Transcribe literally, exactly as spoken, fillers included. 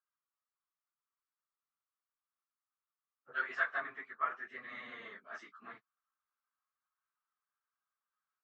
Pero exactamente qué parte tiene así como